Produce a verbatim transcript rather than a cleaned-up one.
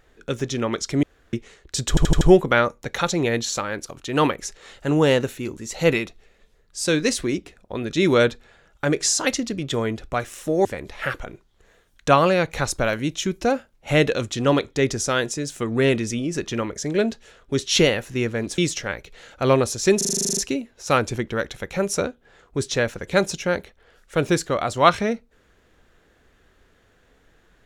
of the genomics community to talk, talk about the cutting-edge science of genomics and where the field is headed. So this week, on the G-Word, I'm excited to be joined by four event happen. Dalia Kasperavichuta, Head of Genomic Data Sciences for Rare Disease at Genomics England, was chair for the event's disease track. Alona Sosinski, Scientific Director for Cancer, was chair for the Cancer track. Francisco Azuaje,